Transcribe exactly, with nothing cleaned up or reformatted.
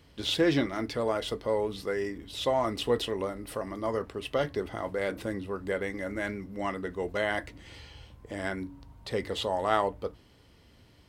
decision until, I suppose, they saw in Switzerland from another perspective how bad things were getting and then wanted to go back and take us all out. But